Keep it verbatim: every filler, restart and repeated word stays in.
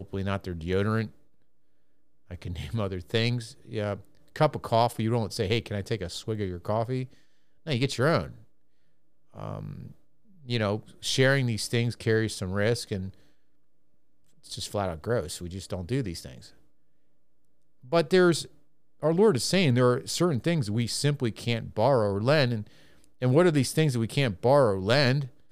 hopefully not their deodorant. I can name other things. Yeah, cup of coffee. You don't say, hey, can I take a swig of your coffee? No, you get your own. Um, you know, sharing these things carries some risk, and it's just flat out gross. We just don't do these things. But there's, our Lord is saying there are certain things we simply can't borrow or lend. And, and what are these things that we can't borrow or lend?